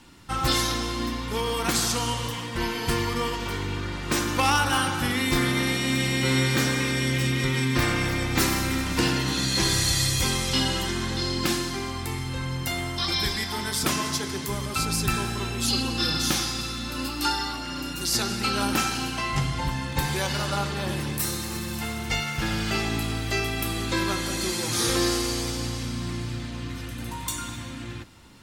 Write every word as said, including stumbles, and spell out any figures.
Que tú hagas ese compromiso con Dios de santidad, de agradarle a Él. Levanta tu voz.